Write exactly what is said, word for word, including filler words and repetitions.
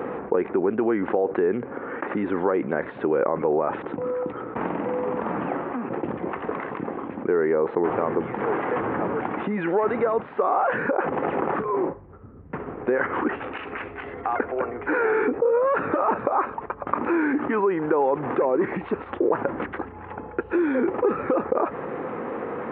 Like, the window where you vault in, he's right next to it on the left. There we go, someone found him. He's running outside! There we go. He's like, no, I'm done. He just left.